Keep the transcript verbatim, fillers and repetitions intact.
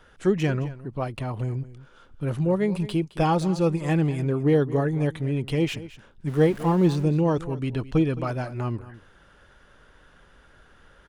True, General, replied Calhoun. But if Morgan can keep thousands of the enemy in the rear guarding their communication, the great armies of the North will be depleted by that number.